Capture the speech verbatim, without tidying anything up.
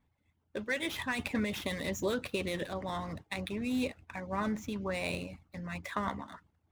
The British High Commission is located along Aguirre-Ironsi Way in Maitama.